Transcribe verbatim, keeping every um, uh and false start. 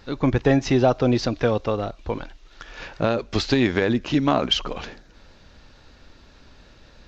kompetencije i zato nisam hteo to da pomenem. Postoji veliki i male škole.